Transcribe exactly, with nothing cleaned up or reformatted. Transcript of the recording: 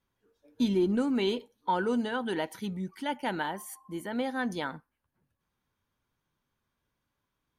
Il est nommé en l'honneur de la tribu Clackamas des Amérindiens.